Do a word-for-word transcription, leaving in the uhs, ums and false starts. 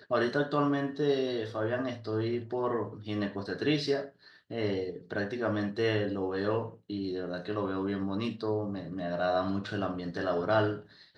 Ahorita actualmente, Fabián, estoy por ginecostetricia. Eh, prácticamente lo veo y de verdad que lo veo bien bonito. Me, me agrada mucho el ambiente laboral.